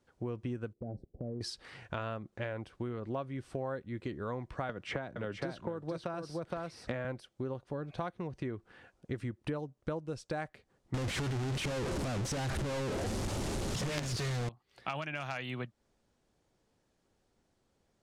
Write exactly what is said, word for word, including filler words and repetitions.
will be the best place, um, and we would love you for it. You get your own private chat in our chat Discord, in our with, Discord us, with us, and we look forward to talking with you. If you build build this deck, make sure to reach out about Zach though. Yes, do. I want to know how you would